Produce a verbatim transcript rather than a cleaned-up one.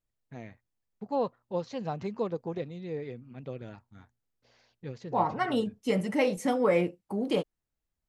哎，不过我现场听过的古典音乐也蛮多的啊，啊有现场哇，那你听过的。简直可以称为古典